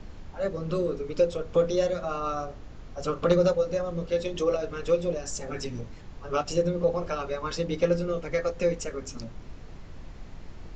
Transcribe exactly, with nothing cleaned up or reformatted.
আরে বন্ধু, তুমি তো চটপটি আর আহ, চটপটি কথা বলতে আমার মুখে হচ্ছে জল আস- মানে জল চলে আসছে আমার জিভে। আমি ভাবছি যে তুমি কখন খাওয়াবে, আমার সেই বিকেলের জন্য অপেক্ষা করতে ইচ্ছা করছে না।